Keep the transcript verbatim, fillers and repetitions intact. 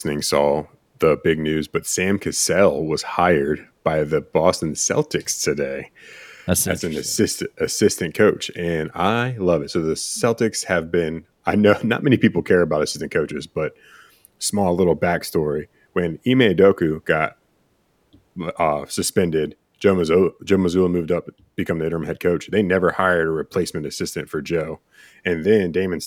listening saw the big news, but Sam Cassell was hired by the Boston Celtics today That's as an assistant assistant coach, and I love it. So the Celtics have been, I know not many people care about assistant coaches, but small little backstory. When Ime Udoka got uh, suspended, Joe Mazzulla, Joe Mazzulla moved up to become the interim head coach. They never hired a replacement assistant for Joe. And then Damon